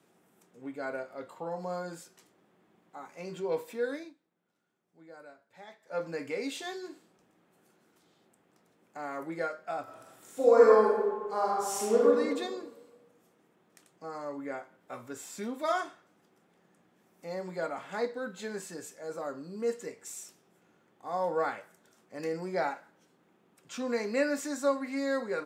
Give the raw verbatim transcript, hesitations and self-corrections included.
We got a, a Chroma's uh, Angel of Fury. We got a Pact of Negation. Uh, we got a foil uh, Sliver Legion. Uh, we got a Vesuva. And we got a Hyper Genesis as our mythics. All right. And then we got True Name Nemesis over here. We got